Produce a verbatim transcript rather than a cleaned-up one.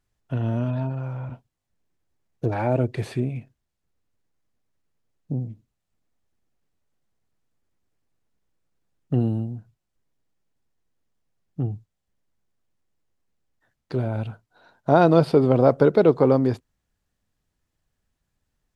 Ah, claro que sí. Mm, mm, mm, claro. Ah, no, eso es verdad, pero, pero Colombia es...